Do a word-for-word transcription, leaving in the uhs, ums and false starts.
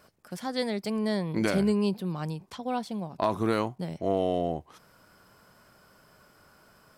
그 사진을 찍는 네. 재능이 좀 많이 탁월하신 것 같아요. 아 그래요? 네. 어.